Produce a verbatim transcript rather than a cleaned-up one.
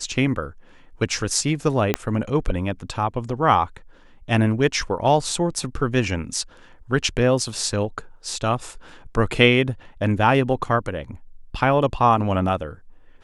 chamber, which received the light from an opening at the top of the rock, and in which were all sorts of provisions, rich bales of silk, stuff, brocade, and valuable carpeting, piled upon one another.